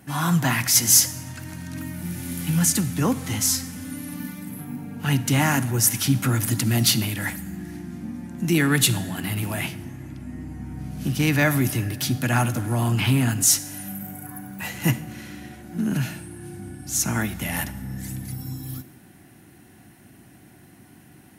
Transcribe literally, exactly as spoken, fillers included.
Lombaxes. They must have built this. My dad was the keeper of the Dimensionator. The original one, anyway. He gave everything to keep it out of the wrong hands. Sorry, Dad.